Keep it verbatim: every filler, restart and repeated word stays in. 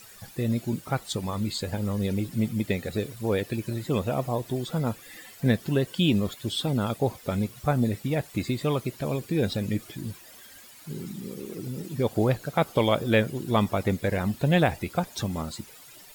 lähtee niin kuin katsomaan, missä hän on ja mi- mi- mitenkä se voi. Eli silloin se avautuu sana, hänet tulee kiinnostus sanaa kohtaan, niin paimenetkin jätti siis jollakin tavalla työnsä nyt. Joku ehkä katsoi lampaiden perään, mutta ne lähti katsomaan sitä.